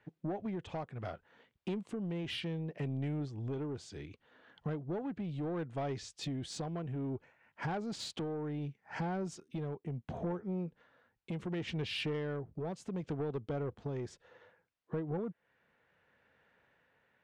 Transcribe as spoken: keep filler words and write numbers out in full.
what we are talking about, information and news literacy, right? What would be your advice to someone who has a story, has, you know, important information to share, wants to make the world a better place, right? What would